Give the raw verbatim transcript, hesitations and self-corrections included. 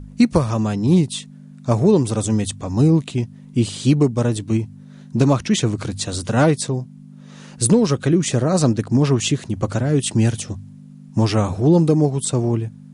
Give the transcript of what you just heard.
і пагаманіць, агулам зразумець памылкі і хібы барацьбы, дамагчыся выкрыцця здрайцаў. Зноў жа, калі ўсе разам, дык можа ўсіх не пакараюць смерцю. Можа, агулам дамогуцца волі.